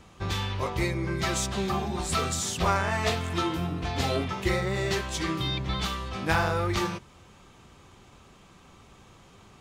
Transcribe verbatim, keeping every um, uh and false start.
Or in your schools the swine flu won't get you. Now you